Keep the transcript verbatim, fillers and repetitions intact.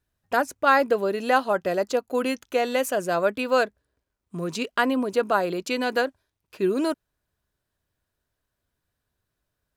आतांच पांय दवरिल्ल्या होटॅलाचे कूडींत केल्ले सजावटीवर म्हजी आनी म्हजे बायलेची नदर खिळून उरली.